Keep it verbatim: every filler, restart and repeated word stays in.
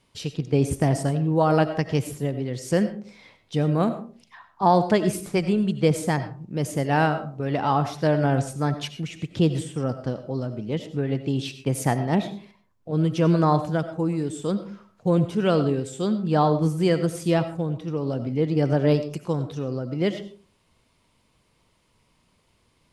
şekilde istersen yuvarlak da kestirebilirsin camı. Alta istediğin bir desen. Mesela böyle ağaçların arasından çıkmış bir kedi suratı olabilir. Böyle değişik desenler. Onu camın altına koyuyorsun. Kontür alıyorsun. Yaldızlı ya da siyah kontür olabilir ya da renkli kontür olabilir.